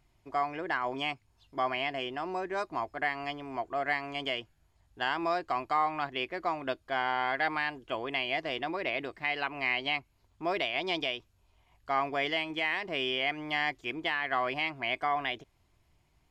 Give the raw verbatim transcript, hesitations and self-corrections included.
con lứa đầu nha. Bò mẹ thì nó mới rớt một cái răng, một đôi răng nha gì. Đã mới còn con rồi. Thì cái con đực uh, Raman trụi này á, thì nó mới đẻ được hai mươi lăm ngày nha. Mới đẻ nha gì. Còn quầy Lan giá thì em uh, kiểm tra rồi ha. Mẹ con này